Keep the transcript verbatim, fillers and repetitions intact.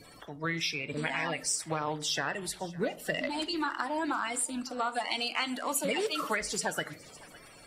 excruciating. My yeah. eye like swelled shut. It was horrific. Maybe my, I don't know, my eyes seem to love it. And, he, and also Maybe I think Chris just has like